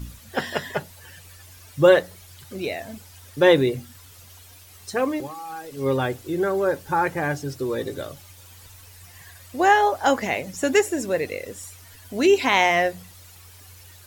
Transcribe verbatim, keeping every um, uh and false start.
But yeah, baby, tell me why you were like, you know what, podcast is the way to go. Well, okay, so this is what it is. We have